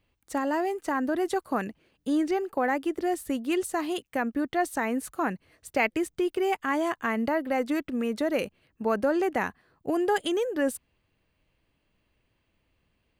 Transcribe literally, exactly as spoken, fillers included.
ᱪᱟᱞᱟᱣᱮᱱ ᱪᱟᱸᱫᱳ ᱨᱮ ᱡᱚᱠᱷᱚᱱ ᱤᱧᱨᱮᱱ ᱠᱚᱲᱟ ᱜᱤᱫᱽᱨᱟᱹ ᱥᱤᱜᱤᱞ ᱥᱟᱹᱦᱤᱡ ᱠᱚᱢᱯᱤᱭᱩᱴᱟᱨ ᱥᱟᱭᱮᱱᱥ ᱠᱷᱚᱱ ᱥᱴᱮᱴᱤᱥᱴᱤᱠᱥ ᱨᱮ ᱟᱭᱟᱜ ᱟᱱᱰᱟᱨᱜᱨᱮᱡᱩᱭᱮᱴ ᱢᱮᱡᱚᱨ ᱮ ᱵᱚᱫᱚᱞ ᱞᱮᱫᱟ ᱩᱱᱫᱚ ᱤᱧᱤᱧ ᱨᱟᱹᱥᱠᱟᱹ